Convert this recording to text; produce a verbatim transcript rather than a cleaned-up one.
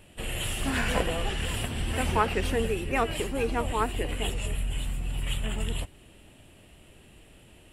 在滑雪圣地一定要体会一下滑雪的感觉。